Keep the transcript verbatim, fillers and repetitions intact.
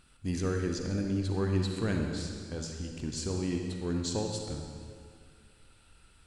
These are his enemies or his friends, as he conciliates or insults them.